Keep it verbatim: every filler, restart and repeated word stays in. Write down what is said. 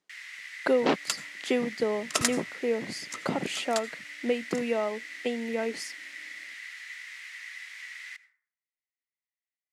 Gowt, jiwdo, niwclews, corsiog, meudwyol, einioes.